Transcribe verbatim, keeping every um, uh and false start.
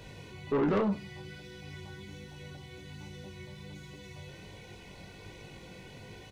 Holder?